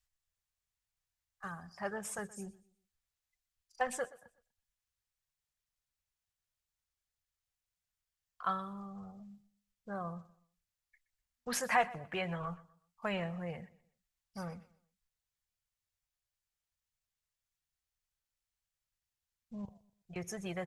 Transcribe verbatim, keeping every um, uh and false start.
啊，它的设计，但是啊，那种不是太普遍哦。会员会员，嗯嗯，有自己的